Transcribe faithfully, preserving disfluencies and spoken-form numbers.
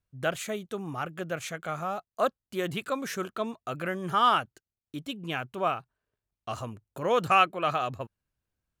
दर्शयितुं मार्गदर्शकः अत्यधिकं शुल्कम् अगृह्णात् इति ज्ञात्वा अहं क्रोधाकुलः अभवम्।